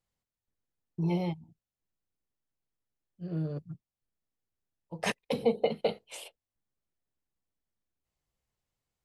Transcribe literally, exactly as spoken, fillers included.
ねえ。うん。おかげ